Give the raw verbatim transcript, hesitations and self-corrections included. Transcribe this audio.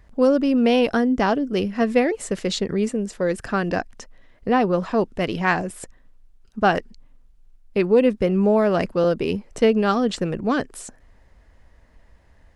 Willoughby may undoubtedly have very sufficient reasons for his conduct, and I will hope that he has. But it would have been more like Willoughby to acknowledge them at once.